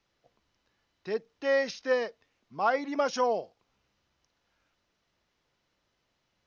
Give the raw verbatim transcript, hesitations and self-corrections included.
徹底してまいりましょう。